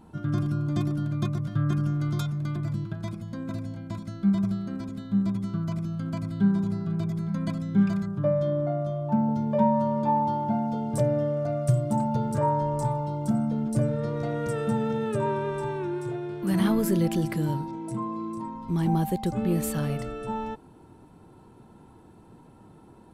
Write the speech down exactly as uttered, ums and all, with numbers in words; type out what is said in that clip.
When I was a little girl, my mother took me aside